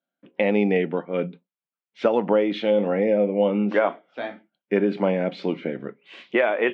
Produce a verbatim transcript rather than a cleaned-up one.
any neighborhood celebration or any other ones. Yeah, same. It is my absolute favorite. Yeah, it.